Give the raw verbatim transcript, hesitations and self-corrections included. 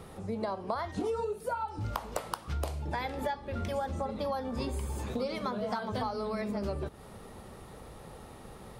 Binaman. Newsam! Time's up, fifty-one forty-one G's. Dili man kita mga followers sa gabi.